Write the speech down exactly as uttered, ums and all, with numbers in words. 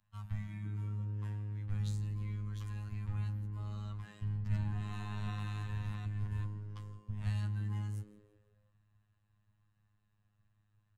We wish that you were still here with Mom and Dad. Heaven is